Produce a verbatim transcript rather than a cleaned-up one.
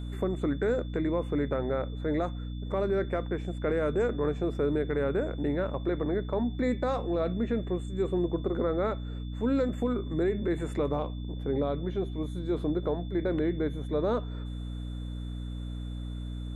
சொல்லிட்டு தெளிவாக சொல்லிட்டாங்க. சரிங்களா? காலேஜில் கேப்டேஷன்ஸ் கிடையாது, டொனேஷன்ஸ் எதுவுமே கிடையாது. நீங்கள் அப்ளை பண்ணுங்கள். கம்ப்ளீட்டாக உங்களுக்கு அட்மிஷன் ப்ரொசீஜர்ஸ் வந்து கொடுத்துருக்குறாங்க. ஃபுல் அண்ட் ஃபுல் மெரிட் பேசிஸில் தான். சரிங்களா? அட்மிஷன்ஸ் ப்ரொசீஜர்ஸ் வந்து கம்ப்ளீட்டாக மெரிட் பேசிஸில் தான்.